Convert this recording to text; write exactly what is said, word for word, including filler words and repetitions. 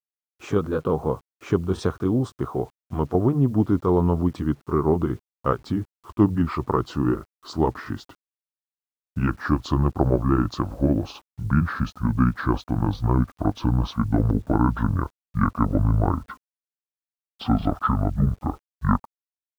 що для того, щоб досягти успіху, ми повинні бути талановиті від природи, а ті, хто більше працює, слабшість. Якщо це не промовляється вголос, більшість людей часто не знають про це несвідоме упередження, яке вони мають. Це завчена думка, як